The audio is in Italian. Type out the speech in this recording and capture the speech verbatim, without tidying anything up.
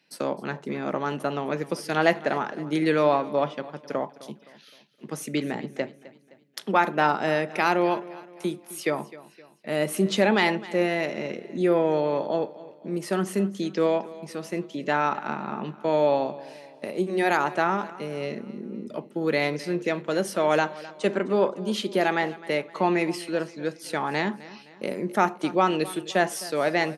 Sto un attimino romanzando come se fosse una lettera, ma diglielo a voce a quattro occhi, possibilmente. Guarda, ehm, caro tizio, ehm, sinceramente, ehm, io ho mi sono sentito mi sono sentita, uhm, un po', ehm, ignorata, ehm, oppure mi sono sentita un po' da sola, cioè proprio dici chiaramente come hai vissuto la situazione. Ehm, infatti quando è successo eventi